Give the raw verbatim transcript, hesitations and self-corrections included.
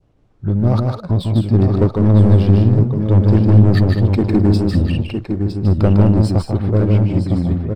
Le marque consultait les fragments imagés dont témoignent aujourd'hui quelques vestiges, notamment des sarcophages exhumés.